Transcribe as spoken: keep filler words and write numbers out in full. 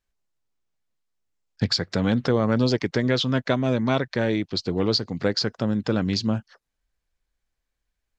Exactamente, o a menos de que tengas una cama de marca y pues te vuelvas a comprar exactamente la misma.